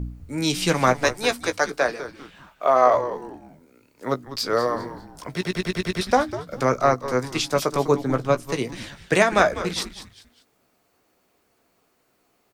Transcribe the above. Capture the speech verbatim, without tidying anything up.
не фирма «Однодневка» и так далее. Вот листа от две тысячи двадцатого года номер двадцать три прямо перед